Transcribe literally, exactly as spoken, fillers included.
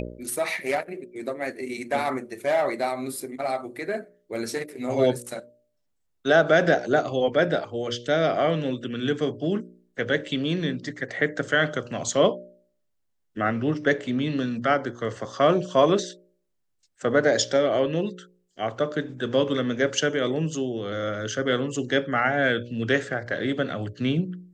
الصح يعني إنه يدعم يدعم الدفاع ويدعم نص الملعب وكده، ولا شايف إن هو هو لسه؟ لا بدأ لا هو بدأ هو اشترى أرنولد من ليفربول كباك يمين، لأن دي كانت حتة فعلا كانت ناقصاه. ما عندوش باك يمين من بعد كارفاخال خالص، فبدأ اشترى أرنولد. أعتقد برضه لما جاب شابي ألونزو، آه، شابي ألونزو جاب معاه مدافع تقريبا أو اتنين.